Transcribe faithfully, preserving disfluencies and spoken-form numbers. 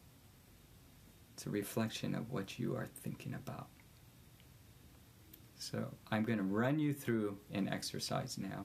It's a reflection of what you are thinking about. So I'm going to run you through an exercise now.